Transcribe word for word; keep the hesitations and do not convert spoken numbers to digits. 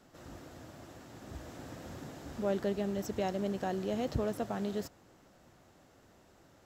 Boil करके हमने इसे प्याले में निकाल लिया है। थोड़ा सा पानी जो